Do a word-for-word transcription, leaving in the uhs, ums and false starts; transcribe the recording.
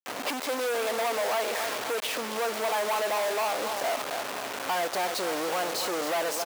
continuing a normal life, which was what I wanted all along. So. All right, Doctor, you want to let us